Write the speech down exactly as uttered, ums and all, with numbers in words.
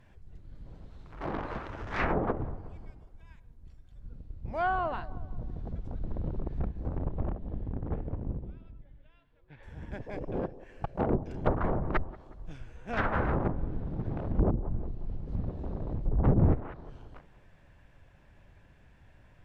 Мало!